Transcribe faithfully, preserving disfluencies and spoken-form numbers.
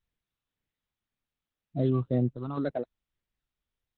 ايوه فاهم. طب انا اقول لك على